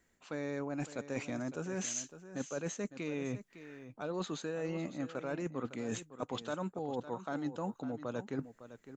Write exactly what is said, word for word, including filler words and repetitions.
fue buena estrategia, ¿no? Entonces, me parece que algo sucede ahí en Ferrari porque es- apostaron por, por Hamilton como para que él